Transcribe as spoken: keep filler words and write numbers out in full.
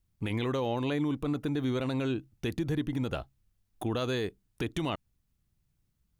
നിങ്ങളുടെ ഓൺലൈൻ ഉൽപ്പന്നത്തിന്റെ വിവരണങ്ങൾ തെറ്റിദ്ധരിപ്പിക്കുന്നതാ, കൂടാതെ തെറ്റുമാണ്.